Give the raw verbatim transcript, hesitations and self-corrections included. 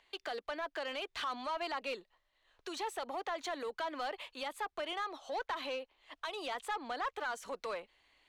कल्पना करणे थांबवावे लागेल. तुझ्या सभोवतालच्या लोकांवर याचा परिणाम होत आहे आणि याचा मला त्रास होतोय.